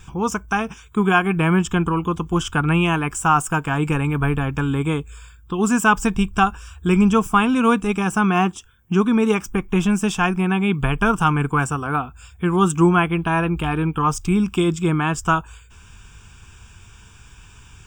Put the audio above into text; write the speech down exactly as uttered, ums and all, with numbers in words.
हो सकता है, क्योंकि आगे डैमेज कंट्रोल को तो पुश करना ही है, अलेक्सा आस्का क्या ही करेंगे भाई टाइटल लेके, तो उस हिसाब से ठीक था। लेकिन जो फाइनली रोहित एक ऐसा मैच जो कि मेरी एक्सपेक्टेशन से शायद कहीं ना कहीं बेटर था, मेरे को ऐसा लगा, it was Drew McIntyre and carrion cross steel cage के मैच था।